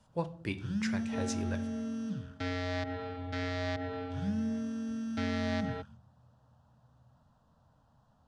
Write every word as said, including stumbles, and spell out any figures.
What beaten track has he left?